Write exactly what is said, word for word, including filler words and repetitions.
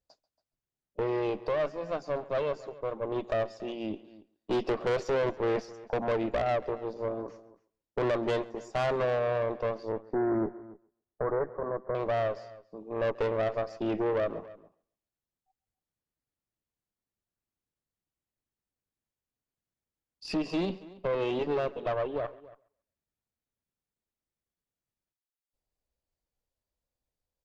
Eh, todas esas son playas súper bonitas y, y te ofrecen pues comodidad, te ofrecen un ambiente sano, entonces tú por eso no tengas, no tengas así duda, ¿no? Sí, sí, eh, Isla de la Bahía.